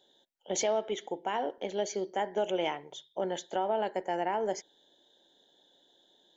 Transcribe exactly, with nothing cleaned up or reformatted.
La seu episcopal és la ciutat d'Orleans, on es troba la catedral de Sant Pere.